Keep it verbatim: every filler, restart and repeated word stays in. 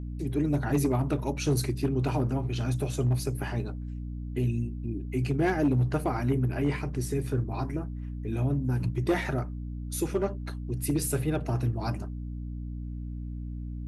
بتقول انك عايز يبقى عندك اوبشنز كتير متاحه قدامك، مش عايز تحصر نفسك في حاجه. الاجماع اللي متفق عليه من اي حد يسافر معادله اللي هو انك بتحرق سفنك وتسيب السفينه بتاعت المعادله.